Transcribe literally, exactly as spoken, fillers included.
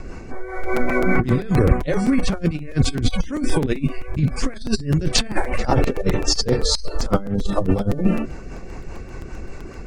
Remember, every time he answers truthfully, he presses in the tech. Calculate six times eleven.